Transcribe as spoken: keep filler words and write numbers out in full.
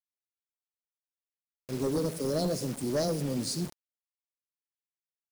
El gobierno federal, las entidades, municipios,